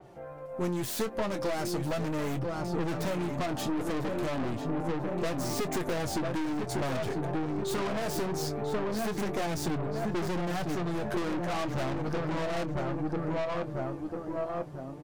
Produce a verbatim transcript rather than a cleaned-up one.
When you sip on a glass of lemonade with a tangy punch in your favorite candy, that's citric acid doing its magic. So in essence, citric acid is a naturally occurring compound with a broad